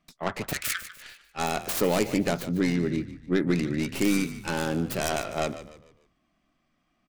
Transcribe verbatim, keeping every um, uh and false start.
architecture. Uh, so I think that's really, really, really, really key. And uh, uh,